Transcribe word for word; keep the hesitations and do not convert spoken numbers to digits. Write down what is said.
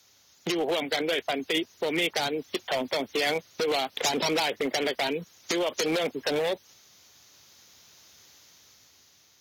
อยู่ร่วมกันด้วยสันติบ่มีการคิดของต้องเสียงหรือว่าการทำลายซึ่งกันและกันถือว่าเป็นเมืองที่สงบ